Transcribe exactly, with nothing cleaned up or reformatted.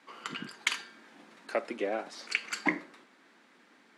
Cut the gas.